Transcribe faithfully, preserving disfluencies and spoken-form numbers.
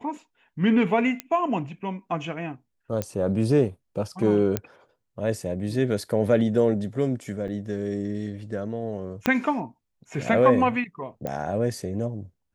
France, mais ne valide pas mon diplôme algérien. Ouais, c'est abusé parce Voilà. que ouais, c'est abusé parce qu'en validant le diplôme, tu valides euh, évidemment. euh, Cinq ans. C'est Ah cinq ans de ma ouais, vie, quoi. bah ouais, c'est énorme.